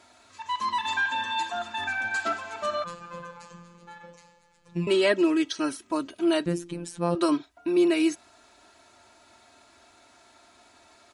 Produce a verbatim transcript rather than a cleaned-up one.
Nijednu ličnost pod nebeskim svodom mi ne iz...